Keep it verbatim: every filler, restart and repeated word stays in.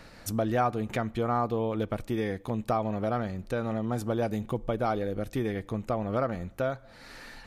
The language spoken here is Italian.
sbagliato in campionato le partite che contavano veramente, non ha mai sbagliato in Coppa Italia le partite che contavano veramente,